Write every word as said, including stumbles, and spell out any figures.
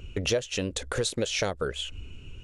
Suggestion to Christmas shoppers.